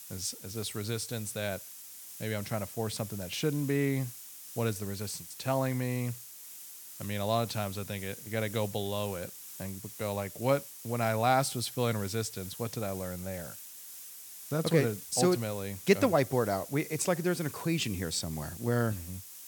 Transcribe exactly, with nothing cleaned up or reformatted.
Is, is this resistance that maybe I'm trying to force something that shouldn't be? What is the resistance telling me? I mean, a lot of times I think it, you got to go below it and go like, what, when I last was feeling resistance, what did I learn there? That's okay, what it ultimately... So get the whiteboard out. We, it's like there's an equation here somewhere where mm-hmm.